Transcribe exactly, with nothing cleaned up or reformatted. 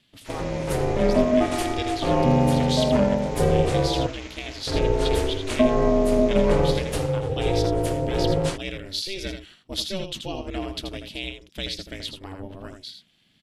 Is the man that is through Smart, the starting Kansas State championship game. And of course, they did not place baseball later in the season, was still twelve and oh until they came face to face with my Wolverines.